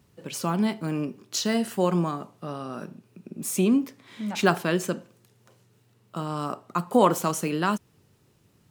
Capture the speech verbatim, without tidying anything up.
persoane în ce formă uh, simt da. și la fel să uh, acord sau să-i las